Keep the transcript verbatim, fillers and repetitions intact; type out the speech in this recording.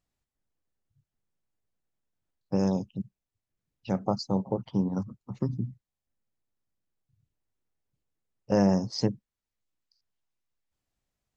É, já passou um pouquinho. É, sempre,